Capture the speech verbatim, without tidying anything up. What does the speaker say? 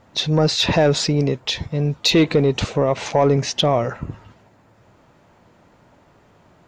must have seen it, and taken it for a falling star.